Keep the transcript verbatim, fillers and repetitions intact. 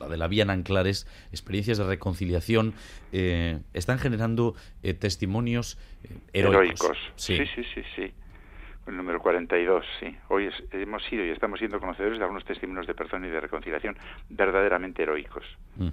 la de la Vía Nanclares, experiencias de reconciliación, eh, están generando eh, testimonios eh, heroicos. heroicos. Sí. sí, sí, sí, sí. El número cuarenta y dos, sí. Hoy es, hemos sido y estamos siendo conocedores de algunos testimonios de perdón y de reconciliación verdaderamente heroicos. Mm.